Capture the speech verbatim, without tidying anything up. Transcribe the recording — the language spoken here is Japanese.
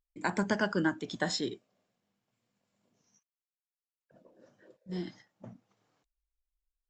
暖かくなってきたし。ね。